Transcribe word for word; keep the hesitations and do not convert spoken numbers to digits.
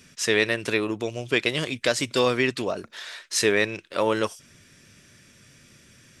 Se ven entre grupos muy pequeños y casi todo es virtual. Se ven o en los